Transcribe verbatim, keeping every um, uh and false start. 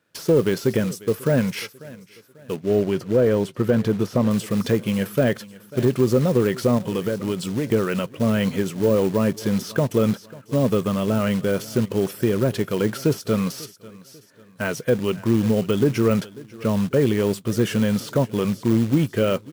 service against the French. The war with Wales prevented the summons from taking effect, but it was another example of Edward's rigour in applying his royal rights in Scotland rather than allowing their simple theoretical existence. As Edward grew more belligerent, John Balliol's position in Scotland grew weaker,